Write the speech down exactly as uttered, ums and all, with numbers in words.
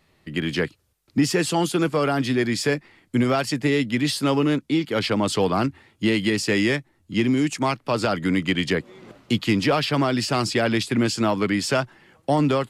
girecek. Lise son sınıf öğrencileri ise üniversiteye giriş sınavının ilk aşaması olan Y G S'ye yirmi üç Mart Pazar günü girecek. İkinci aşama lisans yerleştirme sınavları ise on dört